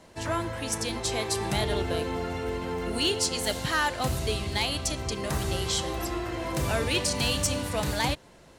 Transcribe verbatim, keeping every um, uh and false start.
Strong Christian Church Middelburg, which is a part of the United Denominations, originating from life